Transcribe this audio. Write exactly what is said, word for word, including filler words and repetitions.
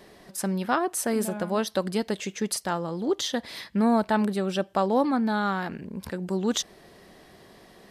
сомневаться из-за да. того, что где-то чуть-чуть стало лучше, но там, где уже поломано, как бы лучше.